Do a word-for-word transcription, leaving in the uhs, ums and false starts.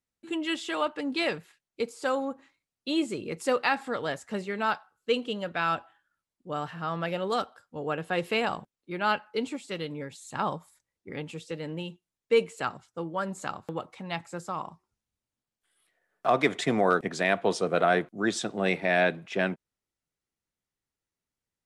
you can just show up and give. It's so easy. It's so effortless because you're not thinking about, well, how am I going to look? Well, what if I fail? You're not interested in yourself. You're interested in the big self, the one self, what connects us all. I'll give two more examples of it. I recently had Jen